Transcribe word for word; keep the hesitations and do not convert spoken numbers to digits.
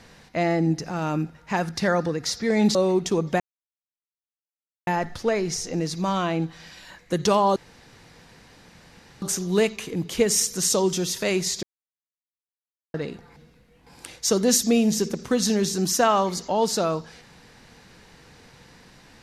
and um, have terrible experience, go to a bad, bad place in his mind. The dogs lick and kiss the soldier's face. So this means that the prisoners themselves also